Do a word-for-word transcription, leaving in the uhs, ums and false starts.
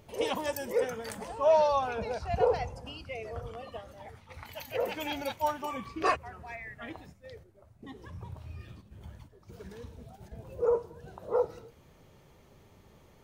Oh, we should have at T J when we went down there. We couldn't even afford to go to T J. I hate to say it, but that's